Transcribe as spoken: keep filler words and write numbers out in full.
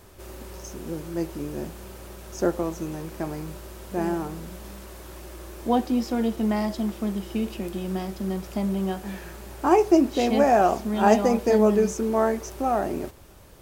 making the circles and then coming down. What do you sort of imagine for the future? Do you imagine them sending up I think they will. Really I think they will do some more exploring.